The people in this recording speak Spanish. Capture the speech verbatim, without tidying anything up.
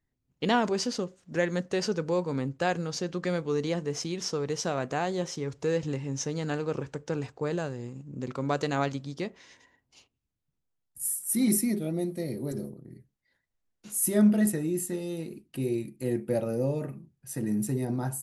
Y nada, pues eso, realmente eso te puedo comentar. No sé tú qué me podrías decir sobre esa batalla, si a ustedes les enseñan algo respecto a la escuela de- del combate naval de Iquique. Sí, sí, realmente, bueno, eh, siempre se dice que el perdedor se le enseña más